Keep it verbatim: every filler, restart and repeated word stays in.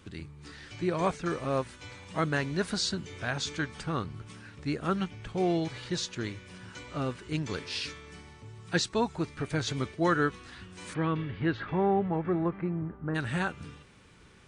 the author of Our Magnificent Bastard Tongue, The Untold History of English. I spoke with Professor McWhorter from his home overlooking Manhattan.